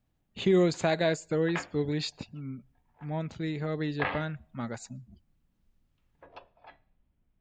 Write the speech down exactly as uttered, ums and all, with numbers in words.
Hero Saga stories published in Monthly Hobby Japan magazine.